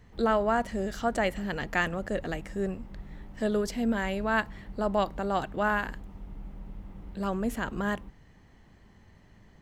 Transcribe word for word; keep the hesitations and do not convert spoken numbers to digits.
เราว่าเธอเข้าใจสถานการณ์ว่าเกิดอะไรขึ้นเธอรู้ใช่ไหมว่าเราบอกตลอดว่าเราไม่สามารถ